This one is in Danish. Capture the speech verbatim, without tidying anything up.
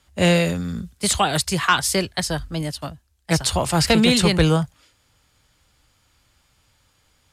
Øhm, det tror jeg også, de har selv, altså, men jeg tror... Altså, jeg tror faktisk familien... ikke, jeg tog billeder.